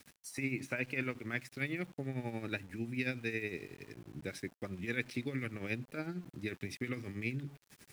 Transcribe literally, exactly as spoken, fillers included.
Sí, ¿sabes qué? Lo que más extraño es como las lluvias de, de hace cuando yo era chico en los noventa y al principio de los dos mil,